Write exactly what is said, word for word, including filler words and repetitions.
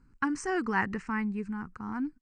I'm so glad to find you've not gone.